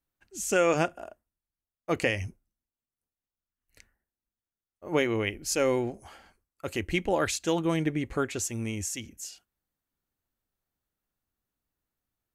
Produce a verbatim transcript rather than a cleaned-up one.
So, uh, okay. Wait, wait, wait. So, okay, people are still going to be purchasing these seats.